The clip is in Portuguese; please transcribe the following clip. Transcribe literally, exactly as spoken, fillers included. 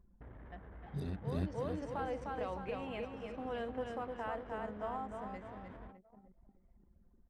Hoje, hoje você fala isso pra alguém, as pessoas ficam olhando pra sua cara e falando, nossa, mas